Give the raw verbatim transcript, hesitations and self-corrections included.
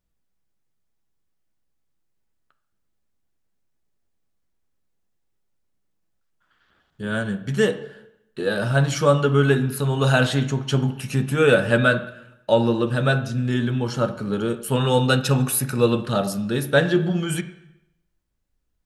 Yani bir de e, hani şu anda böyle insanoğlu her şeyi çok çabuk tüketiyor ya, hemen alalım hemen dinleyelim o şarkıları sonra ondan çabuk sıkılalım tarzındayız. Bence bu müzik